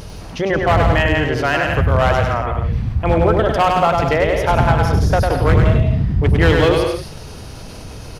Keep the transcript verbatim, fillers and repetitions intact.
Junior Product Manager Designer for Verizon Hobby. And what we're going to talk about today is how to have a successful break-in with your Lowe's